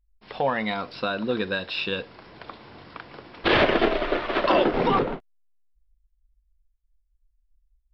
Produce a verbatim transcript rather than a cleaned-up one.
Pouring outside. Look at that shit. Oh, fuck!